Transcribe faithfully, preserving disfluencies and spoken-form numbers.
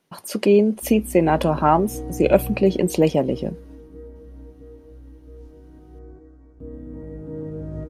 Nachzugehen, zieht Senator Harms sie öffentlich ins Lächerliche.